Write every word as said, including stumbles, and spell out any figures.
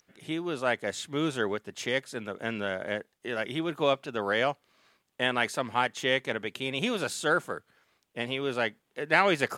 he was like a schmoozer with the chicks and the and the uh, like. He would go up to the rail, and like some hot chick in a bikini. He was a surfer, and he was like. Now he's a